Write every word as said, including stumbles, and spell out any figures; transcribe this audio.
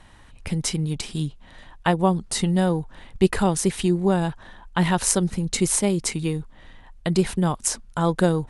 continued he, I want to know, because if you were, I have something to say to you, and if not, I'll go.